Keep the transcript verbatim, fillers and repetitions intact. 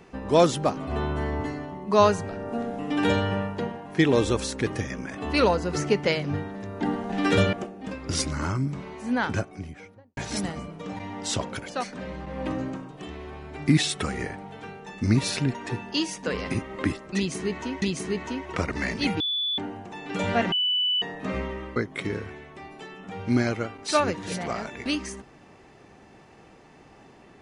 Gozba. Gozba. Filozofske teme. Filozofske teme. Znam, Znam. da ništa ne znam. Ne znam. Sokrat. Sokrat. Isto je misliti Isto je i biti. Misliti, misliti Parmenid. I biti. Parmenid. Čovjek je mera svih stvari.